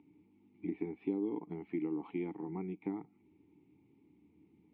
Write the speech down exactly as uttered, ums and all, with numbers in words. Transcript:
licenciado en Filología Románica